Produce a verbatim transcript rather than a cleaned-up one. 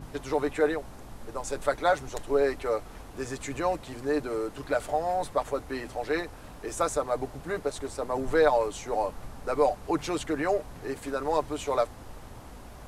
J'ai toujours vécu à Lyon. Et dans cette fac-là, je me suis retrouvé avec euh, des étudiants qui venaient de toute la France, parfois de pays étrangers. Et ça, ça m'a beaucoup plu parce que ça m'a ouvert sur euh, d'abord autre chose que Lyon et finalement un peu sur la